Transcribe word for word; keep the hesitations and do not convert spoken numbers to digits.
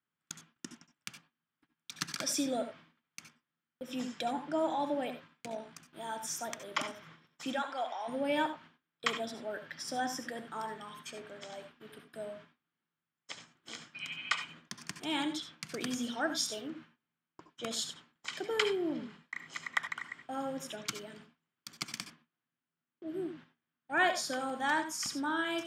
Let's see, look. If you don't go all the way, well, yeah, it's slightly above. If you don't go all the way up, it doesn't work. So that's a good on and off trigger. Like you could go. And for easy harvesting, just kaboom! Oh, it's dark again. Woohoo! All right, so that's my